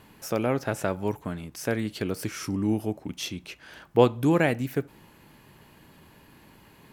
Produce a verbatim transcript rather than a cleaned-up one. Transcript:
ساله رو تصور کنید سر یک کلاس شلوغ و کوچیک با دو ردیف